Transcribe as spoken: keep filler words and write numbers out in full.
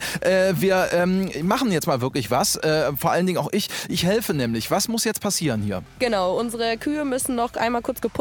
Äh, wir ähm, machen jetzt mal wirklich was, äh, vor allen Dingen auch ich. Ich helfe nämlich. Was muss jetzt passieren hier? Genau, unsere Kühe müssen noch einmal kurz geputzt